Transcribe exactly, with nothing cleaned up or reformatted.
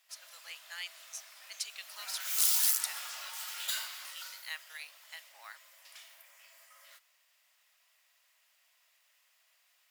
of the late nineties and take a closer look at Steady Williams, Ethan Embry, and more.